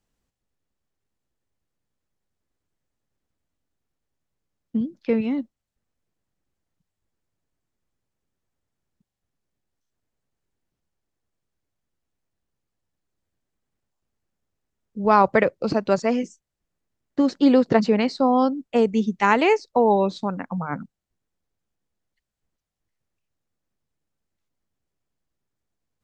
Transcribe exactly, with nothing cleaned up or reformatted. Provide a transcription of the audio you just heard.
Mm, qué bien. Wow, pero, o sea, tú haces, ¿tus ilustraciones son eh, digitales o son a mano?